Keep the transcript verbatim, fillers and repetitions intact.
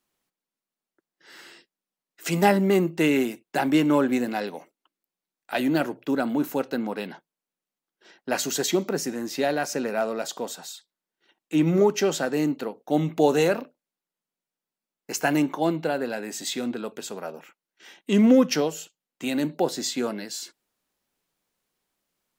Finalmente, también no olviden algo. Hay una ruptura muy fuerte en Morena. La sucesión presidencial ha acelerado las cosas. Y muchos adentro, con poder, están en contra de la decisión de López Obrador. Y muchos tienen posiciones